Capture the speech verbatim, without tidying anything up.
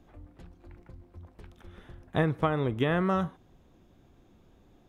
And finally gamma.